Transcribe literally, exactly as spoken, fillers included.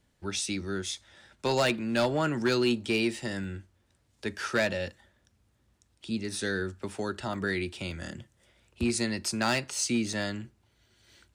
receivers, but like no one really gave him the credit he deserved before Tom Brady came in. He's in its ninth season.